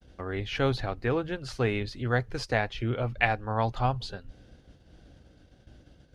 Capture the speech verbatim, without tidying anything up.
gallery shows how diligent slaves erect the statue of Admiral Thompson.